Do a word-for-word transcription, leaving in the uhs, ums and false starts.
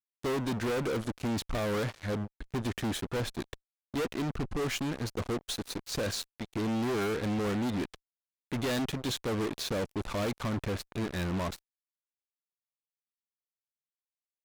though the dread of the king's power had hitherto suppressed it. Yet in proportion as the hopes of success became nearer and more immediate, began to discover itself with high contest and animosity.